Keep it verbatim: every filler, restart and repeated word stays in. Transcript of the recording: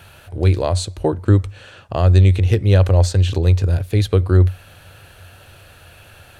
weight loss support group, uh, then you can hit me up and I'll send you the link to that Facebook group.